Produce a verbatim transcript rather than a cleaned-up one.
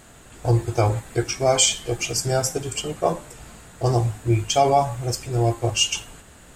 On pytał: — Jak szłaś, to przez miasto, dziewczynko? Ona milczała, rozpinała płaszcz.